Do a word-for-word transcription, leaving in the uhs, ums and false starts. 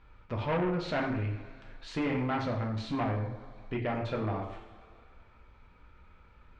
The whole assembly, seeing Mazarin smile, began to laugh.